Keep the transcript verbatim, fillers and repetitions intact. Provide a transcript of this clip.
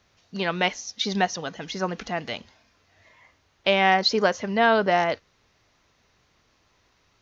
you know, mess. She's messing with him. She's only pretending. And she lets him know that